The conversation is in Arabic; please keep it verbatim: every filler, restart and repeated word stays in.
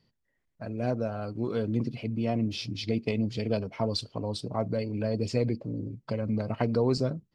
قال لها ده جو- اللي انت بتحبيه يعني مش مش جاي تاني ومش هيرجع، ده اتحبس وخلاص. وقعد بقى يقول لها ده سابك والكلام ده، راح اتجوزها.